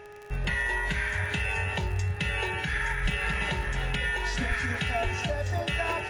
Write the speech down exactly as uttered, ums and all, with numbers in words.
Stepping back, stepping back,